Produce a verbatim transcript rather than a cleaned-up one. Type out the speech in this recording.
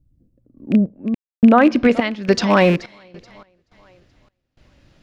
ninety percent of the time